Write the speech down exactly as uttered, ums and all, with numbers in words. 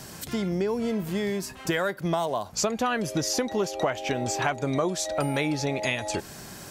fifty million views, Derek Muller. Sometimes the simplest questions have the most amazing answers.